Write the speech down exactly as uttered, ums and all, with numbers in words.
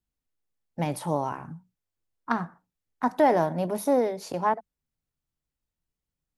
没错啊。啊啊，对了，你不是喜欢